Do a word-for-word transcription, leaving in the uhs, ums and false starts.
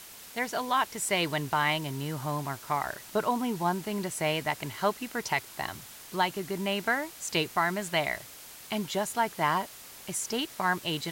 There's a lot to say when buying a new home or car, but only one thing to say that can help you protect them. Like a good neighbor, State Farm is there. And just like that, a State Farm agent